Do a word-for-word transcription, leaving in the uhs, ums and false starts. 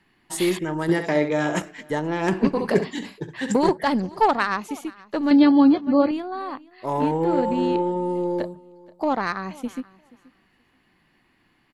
Rasis namanya kayak gak jangan. Bukan, bukan. Kok rasis sih? Temannya monyet gorila. Gitu di te- Oh. kok rasis sih?